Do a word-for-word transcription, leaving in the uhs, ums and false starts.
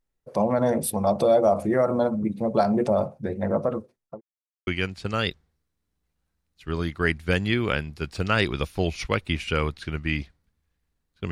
तो मैंने सुना तो है काफी, और मैं बीच में प्लान भी था देखने का, पर Again tonight. It's really a great venue, and uh, tonight with a full Schwecke show, it's going to be